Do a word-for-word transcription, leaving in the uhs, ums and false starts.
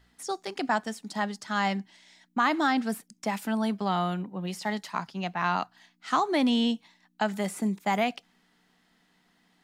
still think about this from time to time. My mind was definitely blown when we started talking about how many of the synthetic